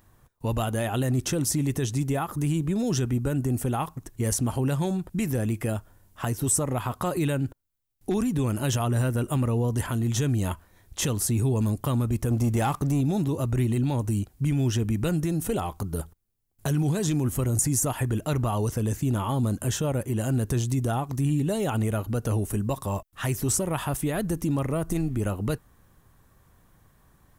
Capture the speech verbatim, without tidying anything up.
وبعد إعلان تشيلسي لتجديد عقده بموجب بند في العقد يسمح لهم بذلك، حيث صرح قائلا: أريد أن أجعل هذا الأمر واضحا للجميع، تشيلسي هو من قام بتمديد عقدي منذ أبريل الماضي بموجب بند في العقد. المهاجم الفرنسي صاحب الأربع وثلاثين عاما أشار إلى أن تجديد عقده لا يعني رغبته في البقاء، حيث صرح في عدة مرات برغبته